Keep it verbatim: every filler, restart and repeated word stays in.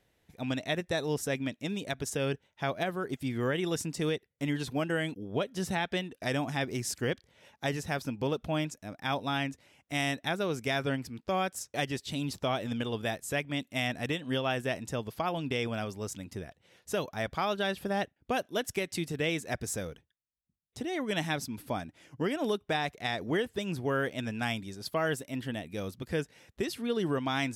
I'm going to edit that little segment in the episode. However, if you've already listened to it and you're just wondering what just happened, I don't have a script. I just have some bullet points and outlines. And as I was gathering some thoughts, I just changed thought in the middle of that segment. And I didn't realize that until the following day when I was listening to that. So I apologize for that. But let's get to today's episode. Today, we're going to have some fun. We're going to look back at where things were in the nineties as far as the internet goes, because this really reminds